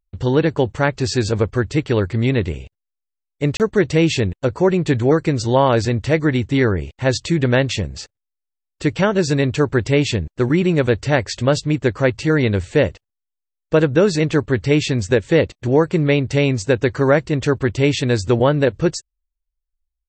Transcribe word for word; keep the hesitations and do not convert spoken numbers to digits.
political practices of a particular community. Interpretation, according to Dworkin's law as integrity theory, has two dimensions. To count as an interpretation, the reading of a text must meet the criterion of fit. But of those interpretations that fit, Dworkin maintains that the correct interpretation is the one that puts